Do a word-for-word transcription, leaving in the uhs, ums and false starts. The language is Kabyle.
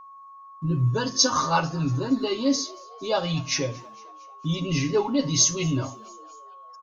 Nebberttex ɣer temda n layas i aɣ-yeččan, yennejla ula d iswi-nneɣ.